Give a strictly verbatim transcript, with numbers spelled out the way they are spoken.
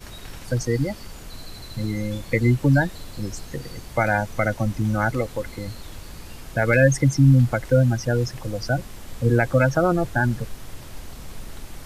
esta serie, eh, película, este, para, para continuarlo, porque la verdad es que sí me impactó demasiado ese Colosal. El acorazado no tanto.